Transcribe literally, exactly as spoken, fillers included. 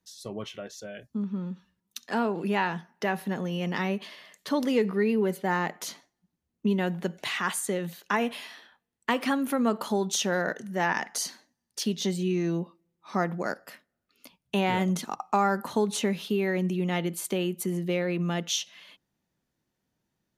So what should I say? Mm-hmm. Oh, yeah, definitely. And I totally agree with that. You know, the passive, I, I come from a culture that teaches you hard work. And yeah. our culture here in the United States is very much